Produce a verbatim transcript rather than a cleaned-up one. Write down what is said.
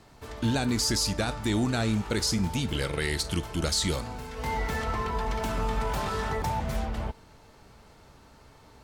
La necesidad de una imprescindible reestructuración.